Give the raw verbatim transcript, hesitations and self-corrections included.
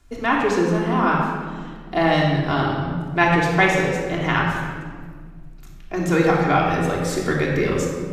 mattresses in half and um, mattress prices in half. And so we talked about it as like super good deals.